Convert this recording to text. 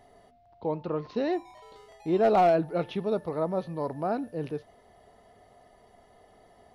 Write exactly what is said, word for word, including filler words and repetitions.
Control C. Ir al archivo de programas normal. El de